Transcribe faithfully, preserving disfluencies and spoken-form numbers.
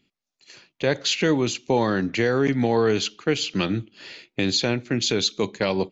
Dexter was born Jerry Morris Chrisman in San Francisco, California.